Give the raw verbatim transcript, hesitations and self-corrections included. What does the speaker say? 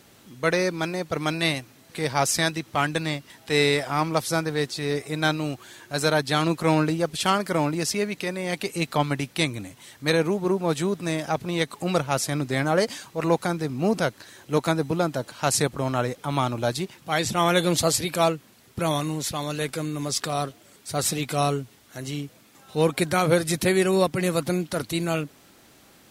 ਬੜੇ ਮੰਨੇ ਪਰਮੰਨੇ ਕਿ ਹਾਸਿਆਂ ਦੀ ਪੰਡ ਨੇ ਤੇ ਆਮ ਲਫ਼ਜ਼ਾਂ ਦੇ ਵਿੱਚ ਇਹਨਾਂ ਨੂੰ ਜ਼ਰਾ ਜਾਣੂ ਕਰਾਉਣ ਲਈ ਜਾਂ ਪਛਾਣ ਕਰਾਉਣ ਲਈ ਅਸੀਂ ਇਹ ਵੀ ਕਹਿੰਦੇ ਹਾਂ ਕਿ ਇਹ ਕਾਮੇਡੀ ਕਿੰਗ ਨੇ। ਮੇਰੇ ਰੂਬਰੂ ਮੌਜੂਦ ਨੇ ਆਪਣੀ ਇੱਕ ਉਮਰ ਹਾਸਿਆਂ ਨੂੰ ਦੇਣ ਵਾਲੇ ਔਰ ਲੋਕਾਂ ਦੇ ਮੂੰਹ ਤੱਕ, ਲੋਕਾਂ ਦੇ ਬੁੱਲਾਂ ਤੱਕ ਹਾਸੇ ਪੜਾਉਣ ਵਾਲੇ ਅਮਾਨੁੱਲਾ ਜੀ। ਭਾਈ ਸਲਾਮ ਅਲੈਕਮ, ਸਤਿ ਸ੍ਰੀ ਅਕਾਲ ਭਰਾਵਾਂ ਨੂੰ, ਸਲਾਮ ਅਲੈਕਮ, ਨਮਸਕਾਰ, ਸਤਿ ਸ੍ਰੀ ਅਕਾਲ। ਹਾਂਜੀ, ਹੋਰ ਕਿੱਦਾਂ ਫਿਰ? ਜਿੱਥੇ ਵੀ ਰਹੋ ਆਪਣੇ ਵਤਨ ਧਰਤੀ ਨਾਲ